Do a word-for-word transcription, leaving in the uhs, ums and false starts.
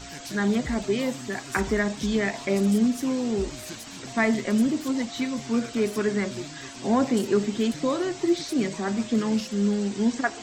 Na minha cabeça, a terapia é muito faz é muito positivo porque, por exemplo, ontem eu fiquei toda tristinha, sabe? Que não, não, não sabia